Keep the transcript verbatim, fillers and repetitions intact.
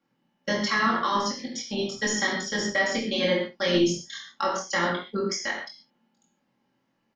The town also contains the census-designated place of South Hooksett.